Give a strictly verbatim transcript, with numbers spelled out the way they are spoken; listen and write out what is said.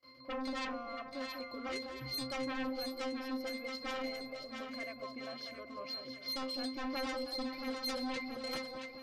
Plasticului stau în plastic să servește mâncarea copilașilor noștri. Practic, sunt cele mai bune